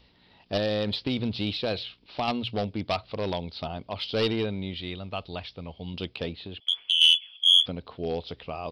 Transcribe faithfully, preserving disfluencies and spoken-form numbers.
Um, Stephen G says fans won't be back for a long time. Australia and New Zealand had less than one hundred cases and a quarter crowd.